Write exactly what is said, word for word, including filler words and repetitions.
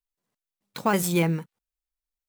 Troisième.